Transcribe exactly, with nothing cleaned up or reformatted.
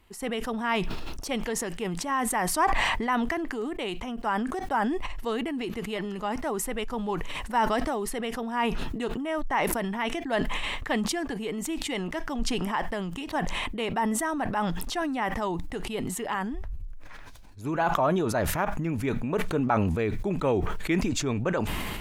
C B không hai. Trên cơ sở kiểm tra, rà soát, làm căn cứ để thanh toán quyết toán với đơn vị thực hiện gói thầu C B không một và gói thầu C B không hai được nêu tại phần hai kết luận, khẩn trương thực hiện di chuyển các công trình hạ tầng kỹ thuật để bàn giao mặt bằng cho nhà thầu thực hiện dự án. Dù đã có nhiều giải pháp nhưng việc mất cân bằng về cung cầu khiến thị trường bất động